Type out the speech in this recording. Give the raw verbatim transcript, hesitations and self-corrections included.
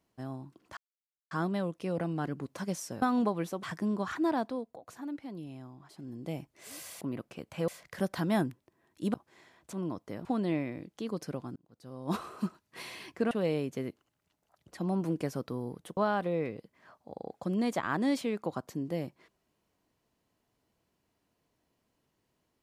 다음에 올게요란 말을 못하겠어요. 방법을 써 작은 거 하나라도 꼭 사는 편이에요 하셨는데 좀 이렇게 대화 그렇다면 이번 쓰는 거 어때요? 폰을 끼고 들어가는 거죠. 그런 초에 이제 점원분께서도 조화를 어, 건네지 않으실 것 같은데